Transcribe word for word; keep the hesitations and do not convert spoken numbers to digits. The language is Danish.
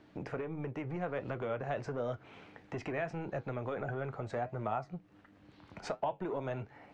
for dem. Men det vi har valgt at gøre, det har altid været, det skal være sådan, at når man går ind og hører en koncert med Marcel, så oplever man